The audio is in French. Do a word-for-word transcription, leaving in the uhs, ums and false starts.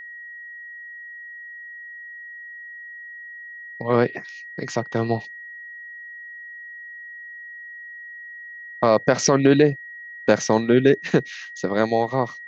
Ouais, exactement. Ah, personne ne l'est. Personne ne l'est. C'est vraiment rare.